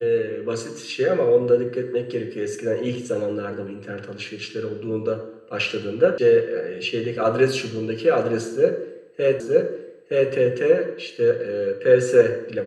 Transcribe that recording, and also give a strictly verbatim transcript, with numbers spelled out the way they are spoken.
Eee, basit şey ama onu da dikkat etmek gerekiyor. Eskiden ilk zamanlarda bu internet alışverişleri olduğunda, başladığında işte, eee, şeydeki adres çubuğundaki adreste H T T işte, eee, P S ile